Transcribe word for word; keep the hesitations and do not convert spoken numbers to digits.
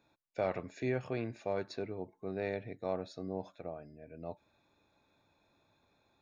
B'fhearr an fíorchaoin fáilte romhibh go léir ag áras an Uachtaráin ar an ocht.